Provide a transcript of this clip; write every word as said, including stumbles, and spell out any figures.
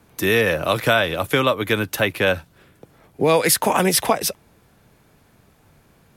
dear. Okay, I feel like we're going to take a... Well, it's quite... I mean, it's quite...